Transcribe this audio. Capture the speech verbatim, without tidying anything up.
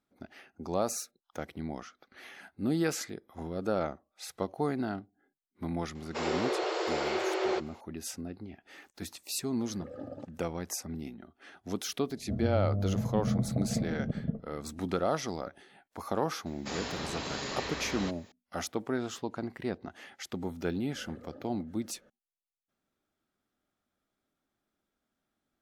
Глаз так не может. Но если вода спокойная, мы можем заглянуть и увидеть, что находится на дне. То есть все нужно давать сомнению. Вот что-то тебя даже в хорошем смысле взбудоражило, по-хорошему бы это разобрать. А почему? А что произошло конкретно? Чтобы в дальнейшем потом быть